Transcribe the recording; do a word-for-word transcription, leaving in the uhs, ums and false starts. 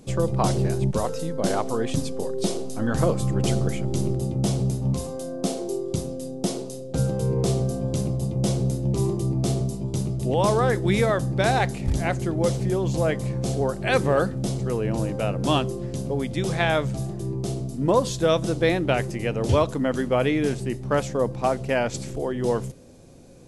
Intro podcast brought to you by Operation Sports. I'm your host, Richard Grisham. Well, all right, we are back after what feels like forever. It's really only about a month, but we do have most of the band back together. Welcome, everybody. It is the Press Row podcast for your